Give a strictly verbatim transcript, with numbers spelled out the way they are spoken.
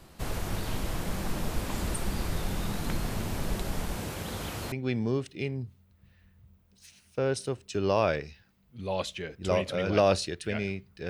I think we moved in first of July. Last year, twenty twenty-one. Uh, last year, twenty, yeah.